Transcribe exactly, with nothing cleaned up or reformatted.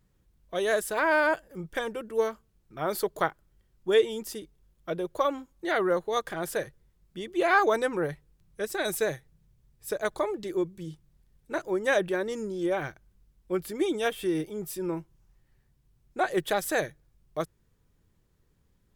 Ɔyɛ saa mpɛn dodoɔ nanso kwa. Wei nti, ɔde kɔm ne awerɛhoɔ kaa sɛ biribiara wɔ ne mmerɛ. Ɛsiane sɛ, sɛ ɛkɔm de obi na onnya aduane nnie a ontumi nyɛ hwee nti no, na etwa sɛ